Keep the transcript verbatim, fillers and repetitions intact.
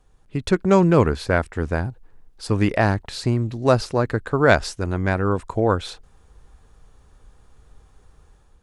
He took no notice after that, so the act seemed less like a caress than a matter of course.